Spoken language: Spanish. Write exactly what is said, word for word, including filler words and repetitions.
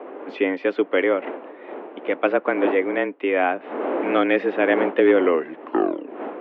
conciencia superior. ¿Y qué pasa cuando llega una entidad no necesariamente biológica?